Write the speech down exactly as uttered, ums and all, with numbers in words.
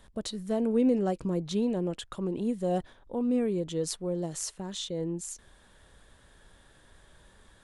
But then women like my Jean are not common either, or marriages were less fashions.